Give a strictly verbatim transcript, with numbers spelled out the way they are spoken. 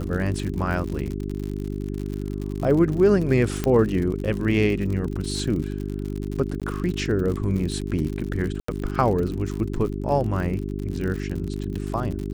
answered mildly, "I would willingly afford you every aid in your pursuit, but the creature of whom you speak appears to have powers which would put all my exertions to defiance."